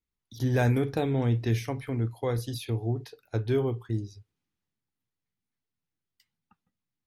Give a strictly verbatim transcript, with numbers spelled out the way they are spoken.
Il a notamment été champion de Croatie sur route à deux reprises.